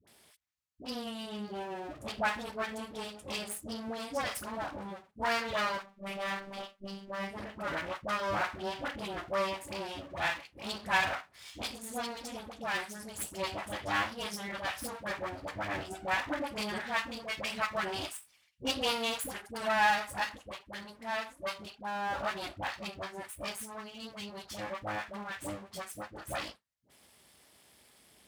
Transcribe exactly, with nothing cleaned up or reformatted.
Y el Parque Golden Gate es inmenso, es como un pueblo muy grande y puedes recorrerlo todo a pie porque no puedes eh, entrar en carro. Entonces hay mucha gente que va en sus bicicletas allá y es un lugar súper bonito para visitar porque tiene un jardín de té japonés y tiene estructuras arquitectónicas de tipo oriental. Entonces es muy lindo y muy chévere para tomarse muchas fotos ahí.